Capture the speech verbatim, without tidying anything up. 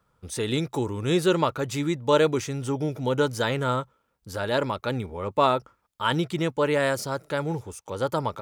कावन्सेलींग करूनय जर म्हाका जिवीत बरे भशेन जगूंक मदत जायना जाल्यार म्हाका निवळपाक आनी कितें पर्याय आसात काय म्हूण हुस्को जाता म्हाका.